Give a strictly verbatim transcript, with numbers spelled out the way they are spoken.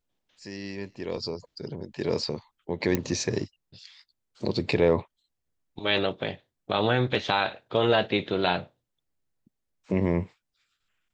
Sí, mentiroso, tú eres mentiroso. Como que veintiséis. No te creo. Bueno, pues vamos a empezar con la titular. Ujú.